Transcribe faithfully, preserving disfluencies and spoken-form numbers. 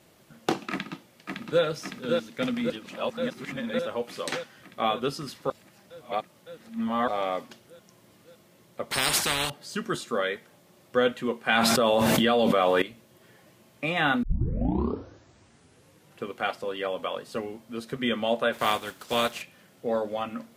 This is going to be, I hope so. Uh, this is for uh, uh, a pastel super stripe bred to a pastel yellow belly and to the pastel yellow belly. So this could be a multi-fathered clutch or one